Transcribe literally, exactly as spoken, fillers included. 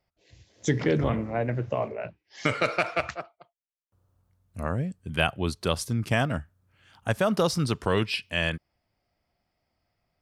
It's a good one. I never thought of that. All right. That was Dustin Canner. I found Dustin's approach and